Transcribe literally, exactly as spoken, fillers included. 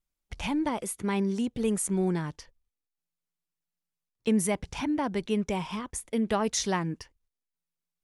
September ist mein Lieblingsmonat. Im September beginnt der Herbst in Deutschland.